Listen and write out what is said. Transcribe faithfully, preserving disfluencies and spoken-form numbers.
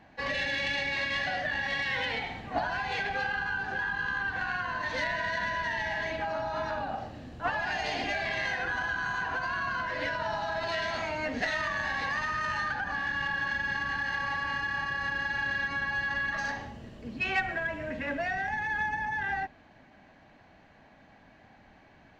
Земною живе.